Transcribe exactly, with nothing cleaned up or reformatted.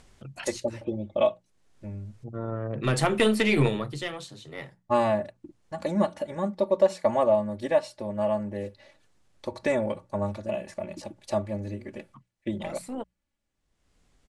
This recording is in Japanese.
せっかく確か組むから。うん。に。うん。まあ、チャンピオンズリーグも負けちゃいましたしね。はい。なんか今、た今んとこ確かまだあのギラシと並んで得点王かなんかじゃないですかね、チャ、チャンピオンズリーグで、フィーニャあ、が。そう。